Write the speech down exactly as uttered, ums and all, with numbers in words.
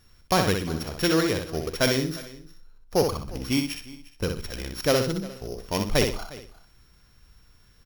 five regiments artillery and four battalions, four companies each, the battalion skeleton, all on paper.